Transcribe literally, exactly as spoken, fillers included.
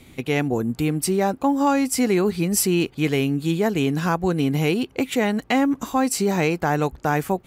嘅門店之一。公開資料顯示，二零二一年下半年起 ，H and M 開始喺大陸大幅